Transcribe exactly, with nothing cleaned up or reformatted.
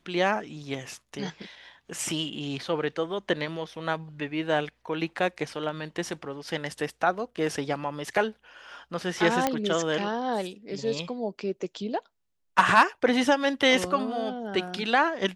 amplia y este, sí, y sobre todo tenemos una bebida alcohólica que solamente se produce en este estado que se llama mezcal. No sé si has Ah, el escuchado de él. mezcal. ¿Eso es Sí. como que tequila? Ajá, precisamente es como Ah, tequila. El